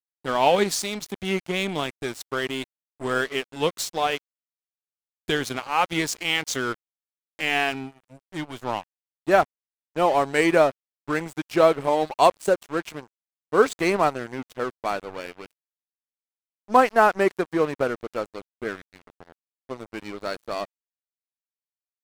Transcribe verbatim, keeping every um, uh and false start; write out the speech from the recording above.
There always seems to be a game like this, Brady, where it looks like there's an obvious answer, and it was wrong. Yeah. No, Armada brings the jug home, upsets Richmond. First game on their new turf, by the way, which might not make them feel any better, but does look very beautiful from the videos I saw.